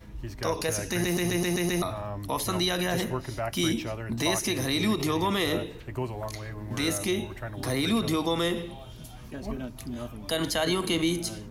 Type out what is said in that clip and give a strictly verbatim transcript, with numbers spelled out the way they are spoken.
तो कह सकते हैं ऑप्शन दिया गया है कि देश के घरेलू उद्योगों में देश के घरेलू उद्योगों में कर्मचारियों के बीच